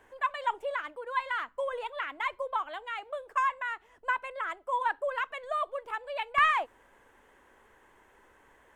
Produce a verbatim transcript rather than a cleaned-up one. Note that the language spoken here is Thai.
มึงต้องไปลงที่หลานกูด้วยล่ะกูเลี้ยงหลานได้กูบอกแล้วไงมึงคลอดมามาเป็นหลานกูอ่ะกูรับเป็นลูกบุญธรรมก็ยังได้